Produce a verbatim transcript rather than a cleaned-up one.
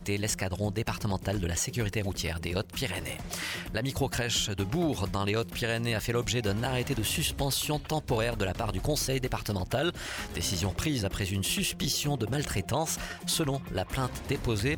et l'escadron départemental de la sécurité routière des Hautes-Pyrénées. La microcrèche de Bourg, dans les Hautes-Pyrénées, a fait l'objet d'un arrêté de suspension temporaire de la part du conseil départemental. Décision prise après une suspicion de maltraitance, selon la plainte déposée